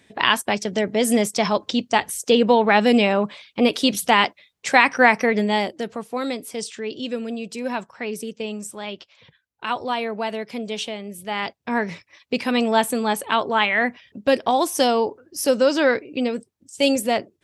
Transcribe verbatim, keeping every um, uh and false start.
aspect of their business to help keep that stable revenue. And it keeps that track record and the, the performance history, even when you do have crazy things like outlier weather conditions that are becoming less and less outlier. But also, so those are, you know, things that